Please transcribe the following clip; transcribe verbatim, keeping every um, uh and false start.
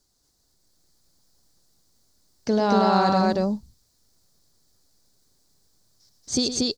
Claro. Sí, sí,